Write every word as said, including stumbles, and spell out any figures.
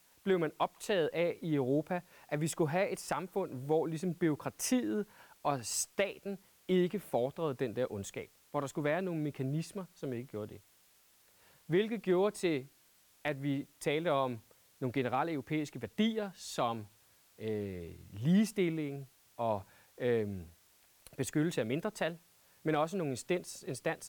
blev man optaget af i Europa, at vi skulle have et samfund, hvor ligesom bureaukratiet og staten ikke fordrede den der ondskab. Hvor der skulle være nogle mekanismer, som ikke gjorde det. Hvilket gjorde til, at vi talte om nogle generelle europæiske værdier, som øh, ligestilling og øh, beskyttelse af mindretal, men også nogle instans, instanser